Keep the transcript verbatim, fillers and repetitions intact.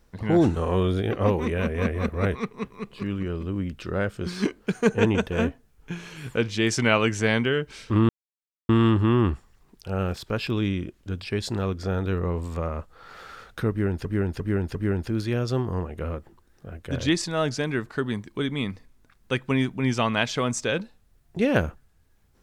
Who knows? Oh, yeah, yeah, yeah, right. Julia Louis-Dreyfus, any day. A Jason Alexander? Mm-hmm. Uh, especially the Jason Alexander of uh, Curb Your Enthusiasm. Oh, my God. That guy. The Jason Alexander of Curb Your Enthusiasm? What do you mean? Like when he when he's on that show instead? Yeah.